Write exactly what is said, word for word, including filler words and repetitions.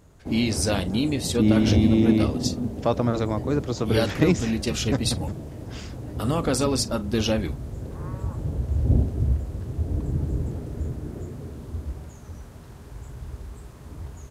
И за ними все и... так же не наблюдалось. Я открыл прилетевшее письмо. Оно оказалось от Дежавю.